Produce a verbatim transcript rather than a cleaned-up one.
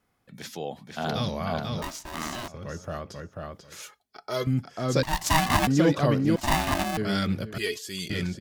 before. before. Oh wow! Um, oh, that's, that's, very proud, very proud. Um, um, so, so, I mean, you're um, a P H D in